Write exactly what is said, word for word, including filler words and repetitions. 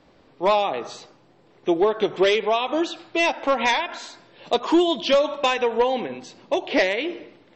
Rise. The work of grave robbers? Yeah, perhaps. A cruel joke by the Romans? Okay.